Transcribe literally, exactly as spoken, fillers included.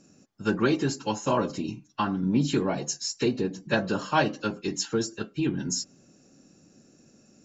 The greatest authority on meteorites stated that the height of its first appearance